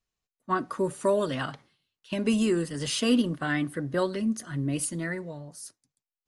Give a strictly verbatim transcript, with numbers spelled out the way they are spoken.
Quanquefolia can be used as a shading vine for buildings on masonry walls.